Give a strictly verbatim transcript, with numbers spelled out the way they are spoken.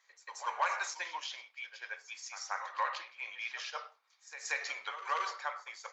It's the one distinguishing feature that we see psychologically in leadership, setting the growth companies